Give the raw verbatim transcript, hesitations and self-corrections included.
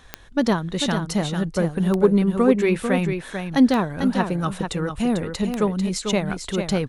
Madame de Chantelle had broken her wooden embroidery frame, and Darrow, having offered to repair it, had drawn his chair up to a table